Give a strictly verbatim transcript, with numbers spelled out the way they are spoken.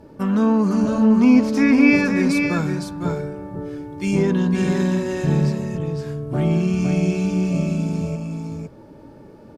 I don't know who needs to hear this, but, but the internet is real.